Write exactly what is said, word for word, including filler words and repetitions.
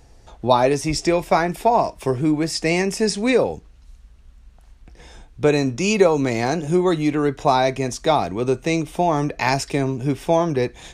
Why does he still find fault? For who withstands his will? But indeed, O man, who are you to reply against God? Will the thing formed ask him who formed it?